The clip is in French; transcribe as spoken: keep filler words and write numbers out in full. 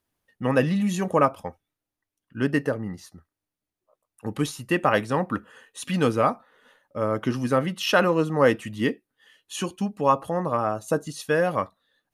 Mais on a l'illusion qu'on l'apprend, le déterminisme. On peut citer par exemple Spinoza, heu, que je vous invite chaleureusement à étudier, surtout pour apprendre à satisfaire